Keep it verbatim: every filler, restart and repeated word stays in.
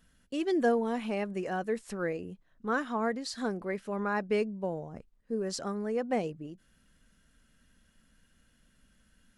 Even though I have the other three, my heart is hungry for my big boy, who is only a baby.